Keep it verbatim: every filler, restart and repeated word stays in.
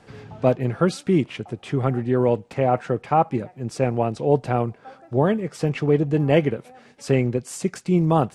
But in her speech at the two hundred year old Teatro Tapia in San Juan's Old Town, Warren accentuated the negative, saying that sixteen months